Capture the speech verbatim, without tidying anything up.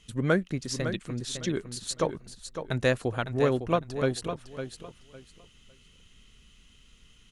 was remotely descended from the Stuarts of Scotland, and therefore had royal blood to boast of.